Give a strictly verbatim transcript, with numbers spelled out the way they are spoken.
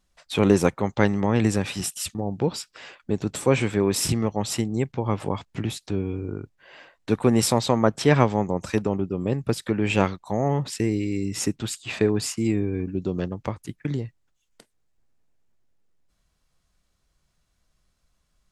sur les accompagnements et les investissements en bourse, mais toutefois, je vais aussi me renseigner pour avoir plus de, de connaissances en matière avant d'entrer dans le domaine, parce que le jargon, c'est, c'est tout ce qui fait aussi euh, le domaine en particulier.